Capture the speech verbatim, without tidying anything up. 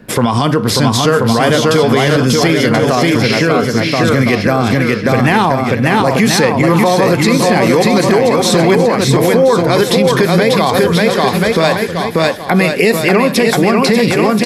from one hundred percent certain right up till the end of the season. I thought for sure he was going to get done. But now, but now, like you said, you involve other teams now. You open the door. So before, other teams couldn't make offers. But, but I mean, if it only takes one team,